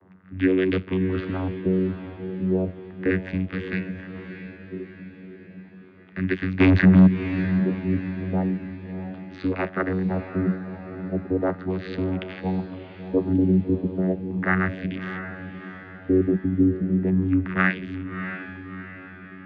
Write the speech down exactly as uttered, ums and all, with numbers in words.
During the previous novel, what they seem to see. And this is going to be right. So after the novel, the product was sold for seven million Ghana cedis. So this is going to be the new price.